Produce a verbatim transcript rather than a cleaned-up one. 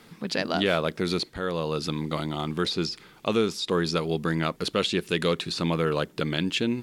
which I love. Yeah, like there's this parallelism going on versus other stories that we'll bring up, especially if they go to some other like dimension